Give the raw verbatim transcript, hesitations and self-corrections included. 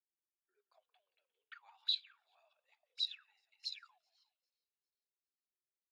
Le canton de Montoire-sur-Loire est conservé et s'agrandit.